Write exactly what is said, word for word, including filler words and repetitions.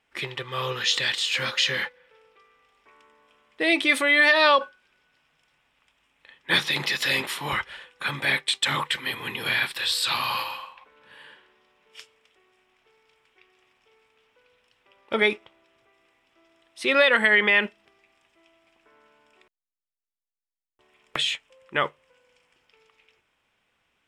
can demolish that structure. Thank you for your help. Nothing to thank for. Come back to talk to me when you have the saw. Okay. See you later, hairy man. No.